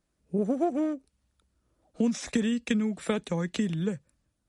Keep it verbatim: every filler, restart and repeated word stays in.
Ohohoho. Hon skriker nog för att jag är kille.